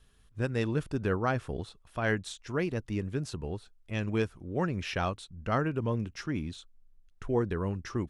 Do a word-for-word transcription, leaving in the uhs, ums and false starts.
Then they lifted their rifles, fired straight at the Invincibles, and with warning shouts darted among the trees toward their own troops.